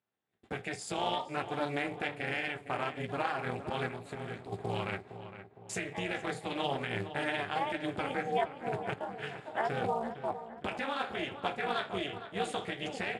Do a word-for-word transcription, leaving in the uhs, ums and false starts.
perché so naturalmente che farà vibrare un po' le emozioni del tuo cuore. Sentire questo nome è anche di un perfetto. Cioè, partiamo da qui, partiamo da qui. Io so che Vicenza